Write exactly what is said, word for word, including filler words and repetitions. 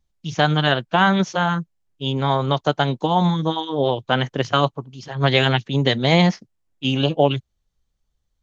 quizás no le alcanza y no, no está tan cómodo o están estresados porque quizás no llegan al fin de mes y les, o les